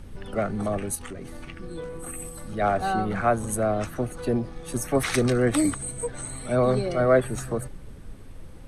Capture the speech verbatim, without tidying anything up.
grandmother's place. Yes. Yeah, she um, has uh, fourth gen. She's fourth generation. my, yes. my wife is fourth.